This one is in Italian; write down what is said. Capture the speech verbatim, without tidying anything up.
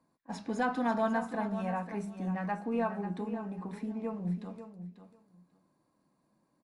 Ha sposato una donna straniera, Cristina, da cui ha avuto un unico figlio muto.